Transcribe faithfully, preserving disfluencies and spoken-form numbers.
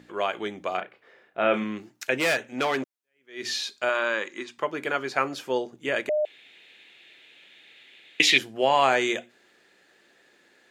right wing back. Um, and yeah, Norrin Davies uh, is probably going to have his hands full yet again. This is why